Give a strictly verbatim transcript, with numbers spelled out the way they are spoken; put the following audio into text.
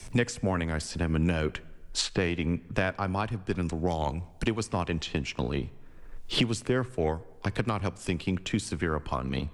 Next morning, I sent him a note stating that I might have been in the wrong, but it was not intentionally. He was therefore, I could not help thinking, too severe upon me.